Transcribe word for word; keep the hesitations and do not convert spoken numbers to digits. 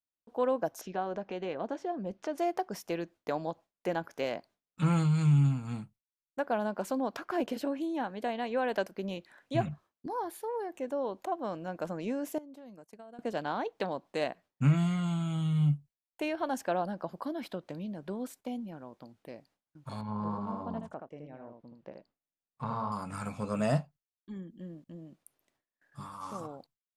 ところが違うだけで、私はめっちゃ贅沢してるって思ってなくて、うんうんうんだからなんかその高い化粧品やみたいな言われた時に、いや、うん。まあそうやけど、多分なんかその優先順位が違うだけじゃないって思って、っうん。うーん。ていう話から、なんか他の人ってみんなどうしてんやろうと思って、なんかどこにお金あ使ってんやろうと思って。あ、ああ、なるほどね。うんうんうん。ああ、そう。